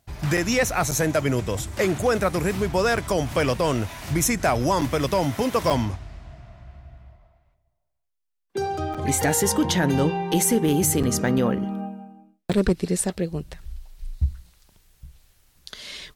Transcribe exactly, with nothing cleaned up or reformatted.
De diez a sesenta minutos. Encuentra tu ritmo y poder con Pelotón. Visita one pelotón punto com. Estás escuchando S B S en español. Voy a repetir esa pregunta.